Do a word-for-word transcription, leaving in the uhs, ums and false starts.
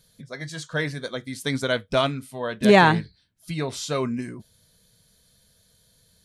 It's like, it's just crazy that like these things that I've done for a decade yeah. feel so new.